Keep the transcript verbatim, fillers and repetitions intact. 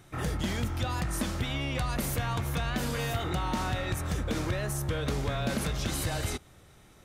You've got to be yourself and realize and whisper the words that she says.